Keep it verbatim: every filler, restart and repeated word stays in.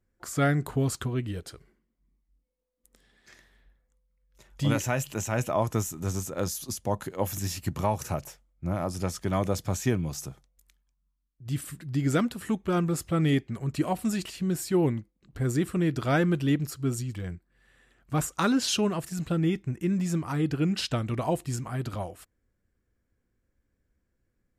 seinen Kurs korrigierte. Die, Und das heißt, das heißt auch, dass, dass es Spock offensichtlich gebraucht hat. Ne? Also, dass genau das passieren musste. Die, die gesamte Flugbahn des Planeten und die offensichtliche Mission, Persephone drei mit Leben zu besiedeln, was alles schon auf diesem Planeten in diesem Ei drin stand oder auf diesem Ei drauf,